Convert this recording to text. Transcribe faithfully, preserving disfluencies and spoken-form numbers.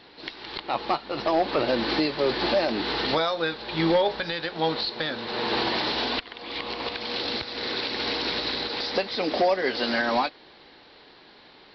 I wanted to open it and see if it would spin. Well, if you open it, it won't spin. Stick some quarters in there and watch.